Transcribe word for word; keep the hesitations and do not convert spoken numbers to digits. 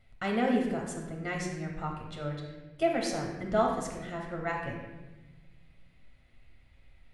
I know you've got something nice in your pocket, George. Give her some, and Dolphus can have her racket.